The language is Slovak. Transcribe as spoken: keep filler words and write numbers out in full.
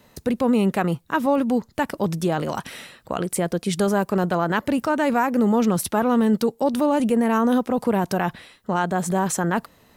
pripomienkami a voľbu tak oddialila. Koalícia totiž do zákona dala napríklad aj vágnu možnosť parlamentu odvolať generálneho prokurátora. Vláda zdá sa na